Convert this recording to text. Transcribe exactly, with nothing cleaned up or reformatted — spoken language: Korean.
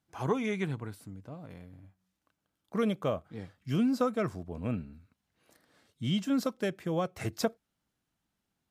바로 이 얘기를 해버렸습니다. 예. 그러니까 예. 윤석열 후보는 이준석 대표와 대척